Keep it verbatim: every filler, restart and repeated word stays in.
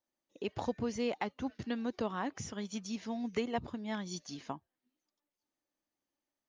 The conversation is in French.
est proposé à tout pneumothorax récidivant dès la première récidive.